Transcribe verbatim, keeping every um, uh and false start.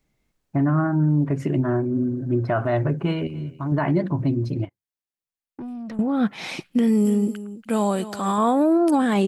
Thế nó thực sự là mình trở về với cái hoang dại nhất của mình chị nhỉ. Ừ, đúng rồi. Nên rồi có ngoài